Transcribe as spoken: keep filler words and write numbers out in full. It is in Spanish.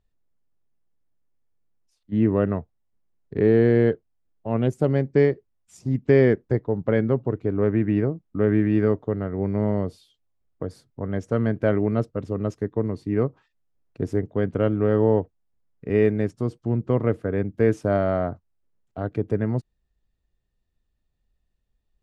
Y bueno, eh, honestamente sí te, te comprendo porque lo he vivido, lo he vivido con algunos, pues honestamente algunas personas que he conocido que se encuentran luego en estos puntos referentes a, a que tenemos